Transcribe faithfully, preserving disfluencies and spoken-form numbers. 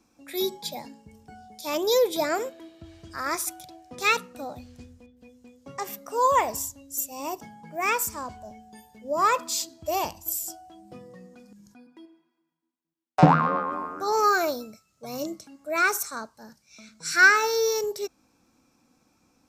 creature. Can you jump? asked Tadpole. Of course, said Grasshopper. Watch this. Boing went Grasshopper high into